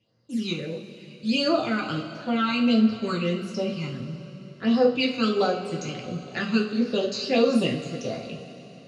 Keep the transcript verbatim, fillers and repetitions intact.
You. You are of prime importance to him. I hope you feel loved today. I hope you feel chosen today.